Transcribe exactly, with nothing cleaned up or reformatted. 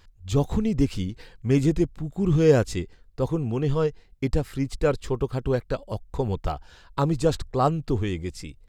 যখনই দেখি মেঝেতে পুকুর হয়ে আছে, তখন মনে হয় এটা ফ্রিজটার ছোটখাটো একটা অক্ষমতা। আমি জাস্ট ক্লান্ত হয়ে গেছি।